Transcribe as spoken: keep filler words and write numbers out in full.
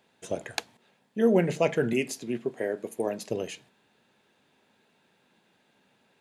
deflector. Your wind deflector needs to be prepared before installation.